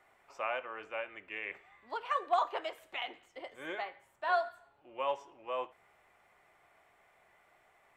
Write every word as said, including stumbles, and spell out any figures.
Side, or is that in the game? Look how welcome is spent. spent. Spelt. Well, well.